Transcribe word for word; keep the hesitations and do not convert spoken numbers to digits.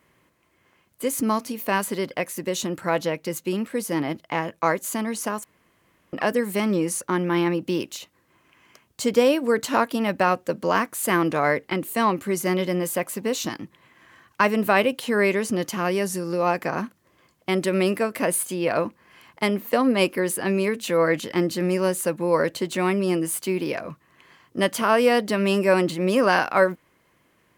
This multifaceted exhibition project is being presented at Art Center South and other venues on Miami Beach. Today, we're talking about the Black sound art and film presented in this exhibition. I've invited curators Natalia Zuluaga and Domingo Castillo and filmmakers Amir George and Jamila Sabur to join me in the studio. Natalia, Domingo, and Jamila are